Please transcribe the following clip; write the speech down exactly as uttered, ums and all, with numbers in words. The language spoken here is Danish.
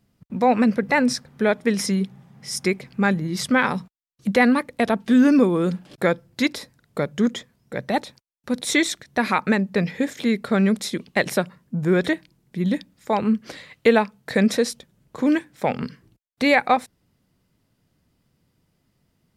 hvor man på dansk blot vil sige, stik mig lige smøret. I Danmark er der bydemåde, gør dit, gør dut, gør dat. På tysk, der har man den høflige konjunktiv, altså würde, ville formen, eller könntest, kunne formen. Det er ofte